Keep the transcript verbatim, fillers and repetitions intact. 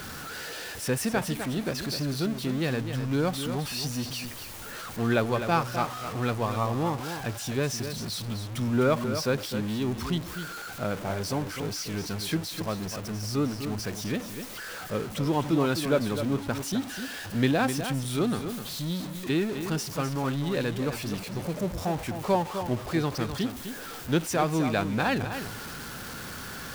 C'est assez particulier parce que c'est une zone qui est liée à la douleur, souvent physique. On la voit pas, on la voit rarement activer à cette sorte de douleur comme ça qui est liée au prix. Euh, par exemple, si je t'insulte, tu auras des certaines zones qui vont s'activer. Euh, toujours un peu dans l'insulable, mais dans une autre partie. Mais là, c'est une zone qui est principalement liée à la douleur physique. Donc on comprend que quand on présente un prix, notre cerveau il a mal.